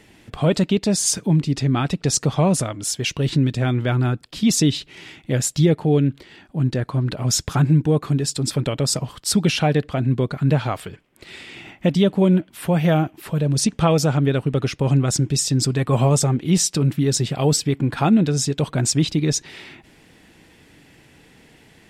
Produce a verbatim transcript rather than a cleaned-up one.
Heute geht es um die Thematik des Gehorsams. Wir sprechen mit Herrn Werner Kiesig. Er ist Diakon und er kommt aus Brandenburg und ist uns von dort aus auch zugeschaltet, Brandenburg an der Havel. Herr Diakon, vorher, vor der Musikpause haben wir darüber gesprochen, was ein bisschen so der Gehorsam ist und wie er sich auswirken kann und dass es ja doch ganz wichtig ist.